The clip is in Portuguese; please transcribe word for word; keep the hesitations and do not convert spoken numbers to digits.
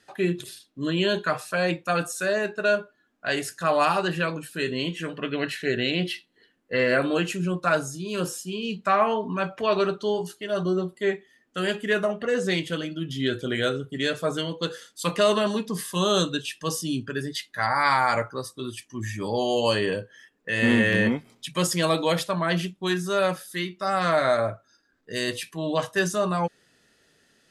porque manhã, café e tal, etcétera. A escalada já é algo diferente, já é um programa diferente. É, à noite um jantarzinho assim e tal. Mas, pô, agora eu tô, fiquei na dúvida porque também eu queria dar um presente além do dia, tá ligado? Eu queria fazer uma coisa. Só que ela não é muito fã de, tipo assim, presente caro, aquelas coisas tipo joia. É, uhum. Tipo assim, ela gosta mais de coisa feita, é, tipo, artesanal.